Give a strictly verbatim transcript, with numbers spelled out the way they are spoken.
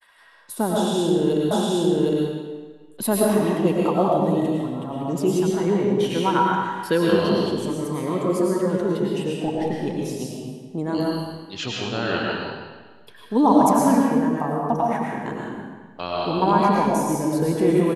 算是算是排名特别高的那一种了，你知道吗？尤其香菜，因为我不吃辣，所以我就只能吃香菜。然后除了香菜之外，我特别喜欢吃广式点心。你呢？你是湖南人吗？我老家算是湖南吧，我爸爸是湖南的，我妈妈是广西的，所以这也是为